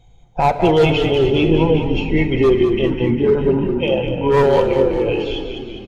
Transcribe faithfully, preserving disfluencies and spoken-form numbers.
Population is evenly distributed in urban and rural areas.